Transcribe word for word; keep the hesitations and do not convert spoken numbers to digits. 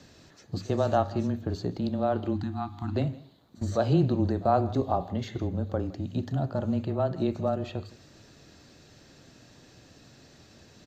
उसके बाद आखिर में फिर से तीन बार दुरूद पाक पढ़ दें, वही दुरूद पाक जो आपने शुरू में पढ़ी थी। इतना करने के बाद एक बार शख्स